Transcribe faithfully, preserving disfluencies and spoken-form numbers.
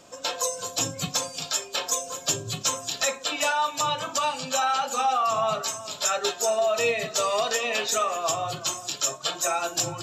একটি আমার ভাঙ্গা ঘর, তার উপরে দরে সর, তখন জানু